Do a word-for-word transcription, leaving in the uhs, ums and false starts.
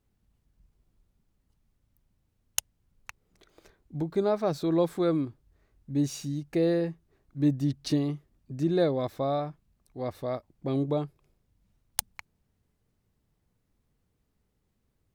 Burkina Faso lɔ́fʉ́ɛ́m be si kɛ́ be di tsɛn dílɛ wàfa kpaŋ gbá.